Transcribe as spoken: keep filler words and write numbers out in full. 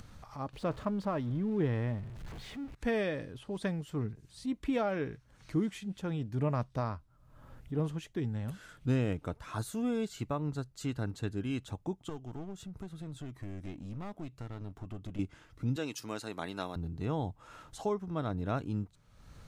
압사 참사 이후에 심폐소생술 씨피알 교육 신청이 늘어났다. 이런 소식도 있네요. 네, 그러니까 다수의 지방자치단체들이 적극적으로 심폐소생술 교육에 임하고 있다라는 보도들이 굉장히 주말 사이 많이 나왔는데요. 서울뿐만 아니라 인